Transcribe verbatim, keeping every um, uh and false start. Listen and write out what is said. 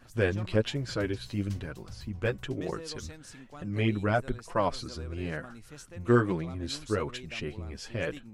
Then, catching sight of Stephen Dedalus, he bent towards him and made rapid crosses in the air, gurgling in his throat and shaking his head.